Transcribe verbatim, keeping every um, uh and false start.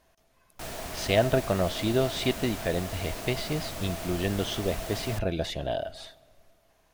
Se han reconocido siete diferentes especies, incluyendo subespecies relacionadas.